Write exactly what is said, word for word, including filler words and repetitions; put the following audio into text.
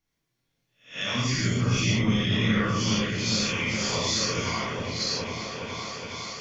Healthy perfume